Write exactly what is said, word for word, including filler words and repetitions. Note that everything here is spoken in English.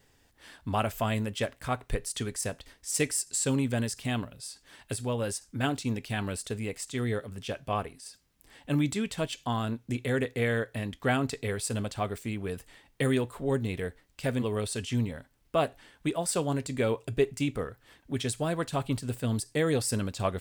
modifying the jet cockpits to accept six Sony Venice cameras, as well as mounting the cameras to the exterior of the jet bodies. And we do touch on the air-to-air and ground-to-air cinematography with aerial coordinator Kevin LaRosa Junior, but we also wanted to go a bit deeper, which is why we're talking to the film's aerial cinematographer